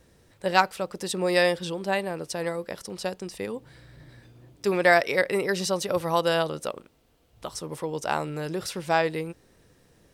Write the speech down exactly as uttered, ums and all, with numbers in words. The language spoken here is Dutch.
De raakvlakken tussen milieu en gezondheid, nou, dat zijn er ook echt ontzettend veel. Toen we daar in eerste instantie over hadden, hadden we het, dachten we bijvoorbeeld aan uh, luchtvervuiling.